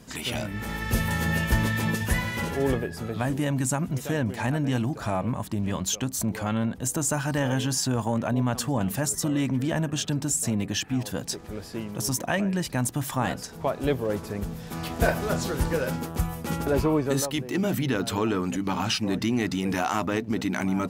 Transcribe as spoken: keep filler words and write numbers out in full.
Weil wir im gesamten Film keinen Dialog haben, auf den wir uns stützen können, ist es Sache der Regisseure und Animatoren festzulegen, wie eine bestimmte Szene gespielt wird. Das ist eigentlich ganz befreiend. Es gibt immer wieder tolle und überraschende Dinge, die in der Arbeit mit den Animatoren